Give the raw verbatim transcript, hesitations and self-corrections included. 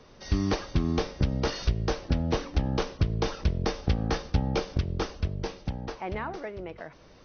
And now we're ready to make our